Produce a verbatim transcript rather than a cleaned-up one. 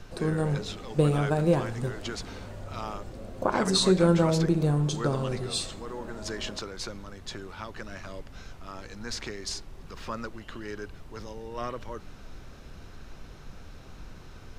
fortuna bem avaliada, quase chegando a um bilhão de dólares.